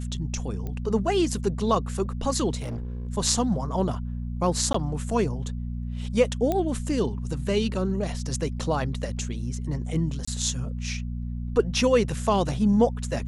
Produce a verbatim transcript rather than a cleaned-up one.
puffed and toiled, but the ways of the Glug folk puzzled him, for some won honour, while some were foiled. Yet all were filled with a vague unrest as they climbed their trees in an endless search. But Joy the father, he mocked their